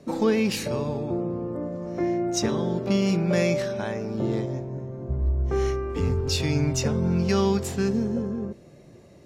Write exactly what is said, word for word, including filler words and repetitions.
回首，脚比梅寒烟，边郡将游子